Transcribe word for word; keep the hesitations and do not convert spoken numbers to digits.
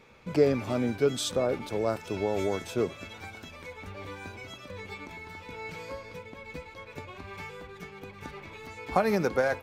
Game hunting didn't start until after World War Two. Hunting in the back